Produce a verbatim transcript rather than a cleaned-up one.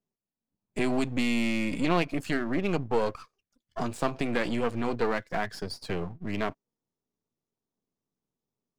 it would be, you know, like if you're reading a book on something that you have no direct access to, or you're not